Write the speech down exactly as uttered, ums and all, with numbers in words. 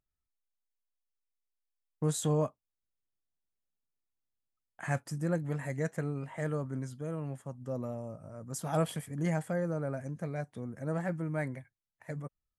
بص هو هبتدي لك بالحاجات الحلوة بالنسبة لي المفضلة، بس ما اعرفش في- ليها فايدة ولا لا، انت اللي هتقول. انا بحب المانجا، بحب